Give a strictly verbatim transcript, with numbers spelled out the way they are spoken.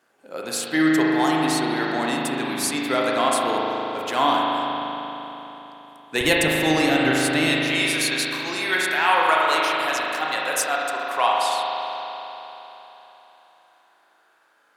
Uh, the spiritual blindness that we are born into, that we've seen throughout the Gospel of John. They yet to fully understand Jesus' clearest hour of revelation hasn't come yet. That's not until the cross.